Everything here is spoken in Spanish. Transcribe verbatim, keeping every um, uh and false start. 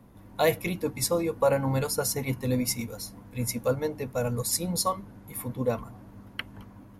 Ha escrito episodios para numerosas series televisivas, principalmente para Los Simpson y Futurama.